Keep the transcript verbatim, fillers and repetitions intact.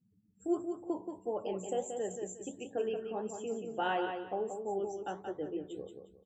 Food cooked for ancestors is typically consumed by households after the ritual.